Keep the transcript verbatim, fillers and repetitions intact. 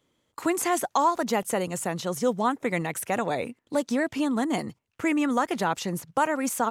Quince has all the jet-setting essentials you'll want for your next getaway, like European linen, premium luggage options, buttery soft